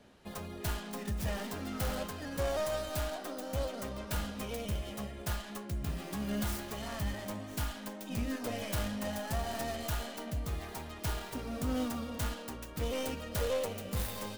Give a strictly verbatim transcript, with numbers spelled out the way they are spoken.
to the time of love, yeah. In the skies, you and I, ooh, baby.